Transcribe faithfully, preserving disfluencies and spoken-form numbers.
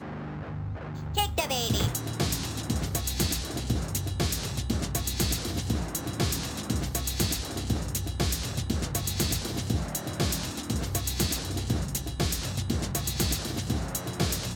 Take the baby.